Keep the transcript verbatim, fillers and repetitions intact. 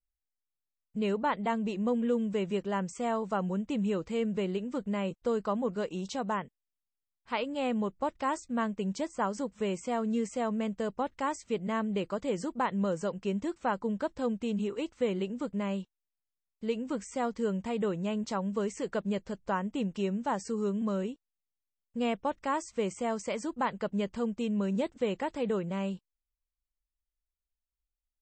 Nếu bạn đang bị mông lung về việc làm sale và muốn tìm hiểu thêm về lĩnh vực này, tôi có một gợi ý cho bạn. Hãy nghe một podcast mang tính chất giáo dục về sale như Sale Mentor Podcast Việt Nam để có thể giúp bạn mở rộng kiến thức và cung cấp thông tin hữu ích về lĩnh vực này. Lĩnh vực sale thường thay đổi nhanh chóng với sự cập nhật thuật toán tìm kiếm và xu hướng mới. Nghe podcast về sale sẽ giúp bạn cập nhật thông tin mới nhất về các thay đổi này.